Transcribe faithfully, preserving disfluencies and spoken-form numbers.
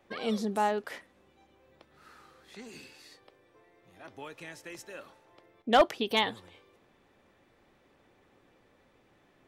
in zijn buik. Jeez. Yeah, that boy can't stay still. Nope, he can't.